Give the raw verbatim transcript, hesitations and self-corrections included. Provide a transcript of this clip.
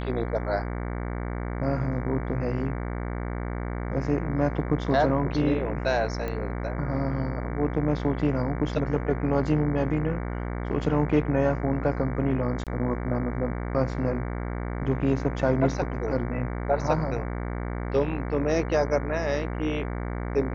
ही नहीं कर रहा है। हाँ हाँ वो तो है ही। वैसे मैं तो खुद सोच रहा हूँ कि नहीं होता है, ऐसा ही होता है। हाँ हाँ वो तो मैं सोच ही रहा हूँ कुछ, मतलब टेक्नोलॉजी में मैं भी ना सोच रहा हूँ कि एक नया फोन का कंपनी लॉन्च करूँ अपना, मतलब पर्सनल, जो कि ये सब कर चाइनीज को सकते हो, टक्कर दें। कर हाँ सकते हाँ हो। तुम तुम्हें क्या करना है कि